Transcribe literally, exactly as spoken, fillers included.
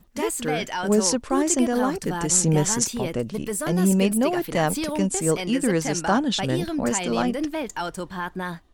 Victor was surprised and delighted to see Missus Pontellier, and he made no attempt to conceal either his astonishment or his delight.